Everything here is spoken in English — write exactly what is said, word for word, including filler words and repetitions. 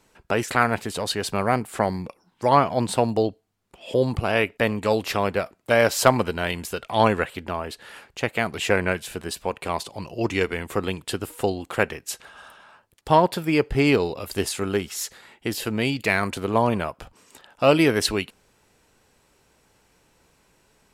Bass clarinetist Ossius Marant from Riot Ensemble, horn player Ben Goldscheider. They are some of the names that I recognise. Check out the show notes for this podcast on Audioboom for a link to the full credits. Part of the appeal of this release is for me down to the lineup. Earlier this week,